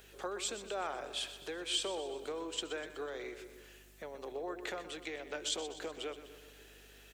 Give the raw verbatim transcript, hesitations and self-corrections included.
person dies, their soul goes to that grave. And when the Lord comes again, that soul comes up